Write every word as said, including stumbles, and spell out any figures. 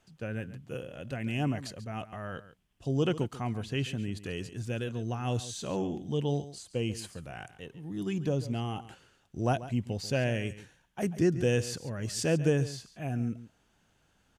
the, the dynamics about our political conversation these days is that it allows so little space for that. It really does not let people say, I did this or I said this, and